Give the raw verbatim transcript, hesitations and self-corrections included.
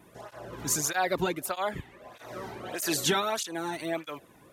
This is Zach, I play guitar. This is Josh, and I am the